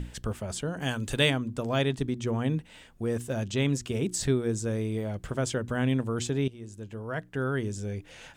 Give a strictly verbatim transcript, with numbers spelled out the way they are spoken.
professor, and today I'm delighted to be joined with uh, James Gates, who is a uh, professor at Brown University. He is the director, he is a